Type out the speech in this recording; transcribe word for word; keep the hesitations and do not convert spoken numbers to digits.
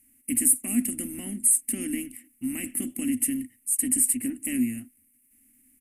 It is part of the Mount Sterling Micropolitan Statistical Area.